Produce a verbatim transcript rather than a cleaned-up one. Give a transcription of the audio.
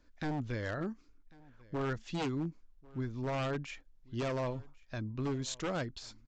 And there were a few with large yellow and blue stripes.